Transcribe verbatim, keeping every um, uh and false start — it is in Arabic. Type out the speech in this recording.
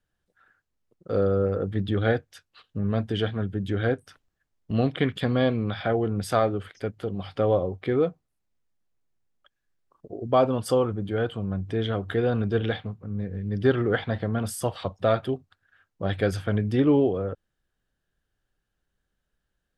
آه، فيديوهات، ونمنتج احنا الفيديوهات. ممكن كمان نحاول نساعده في كتابة المحتوى أو كده. وبعد ما نصور الفيديوهات ونمنتجها وكده، ندير له احنا ندير له احنا كمان الصفحة بتاعته، وهكذا. فنديله